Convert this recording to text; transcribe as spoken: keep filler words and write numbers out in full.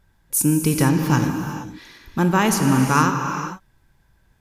die dann fallen. Man weiß, wo man war,